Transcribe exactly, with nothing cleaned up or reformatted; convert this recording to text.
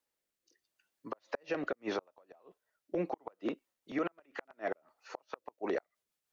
Vesteix amb camisa de coll alt, un corbatí i una americana negra, força peculiar.